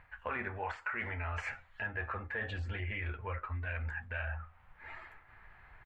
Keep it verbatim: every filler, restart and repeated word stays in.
Only the worst criminals and the contagiously ill were condemned there.